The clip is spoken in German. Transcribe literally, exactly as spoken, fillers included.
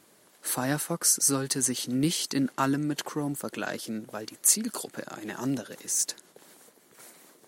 Firefox sollte sich nicht in allem mit Chrome vergleichen, weil die Zielgruppe eine andere ist.